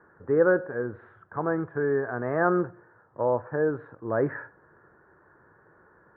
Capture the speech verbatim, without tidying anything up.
David is coming to an end of his life.